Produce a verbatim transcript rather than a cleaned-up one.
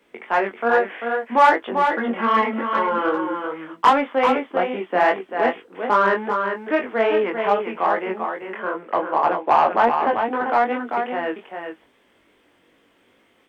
excited for, for March and March springtime. Um, obviously, obviously, like you said, with, with fun, fun, good rain, and healthy garden comes a lot of wildlife touch in our garden because, because